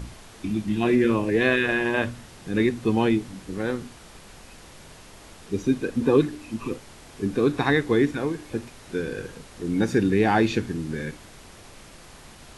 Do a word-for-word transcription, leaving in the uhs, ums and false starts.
يجيب ميه، ياه انا جبت ميه، انت فاهم. بس انت انت قلت انت, انت قلت حاجه كويسه قوي في حته، آه، الناس اللي هي عايشه في ال-